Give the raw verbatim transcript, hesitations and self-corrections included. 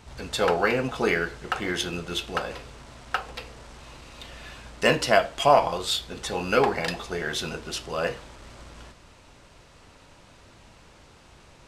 until RAM clear appears in the display. Then tap pause until no RAM clear is in the display.